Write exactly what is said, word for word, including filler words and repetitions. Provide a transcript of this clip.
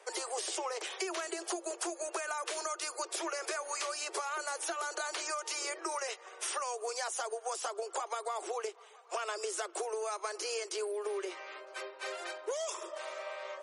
ndikusule iwe ndi nkhuku bwela kuno tikutsule mbewu yoyipa anatsala ndani yoti idule flow kunyasa kuposa kunkhwapa kwa hule mwana mizagulu apa ndiye ndiulule.